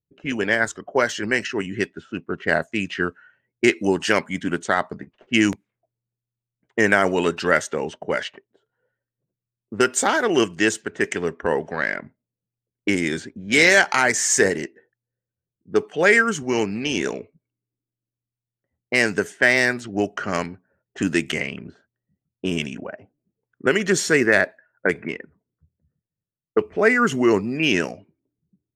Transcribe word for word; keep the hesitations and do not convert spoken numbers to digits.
queue and ask a question, make sure you hit the super chat feature. It will jump you to the top of the queue, and I will address those questions. The title of this particular program is, Yeah, I Said It. The players will kneel and the fans will come to the games anyway. Let me just say that again. The players will kneel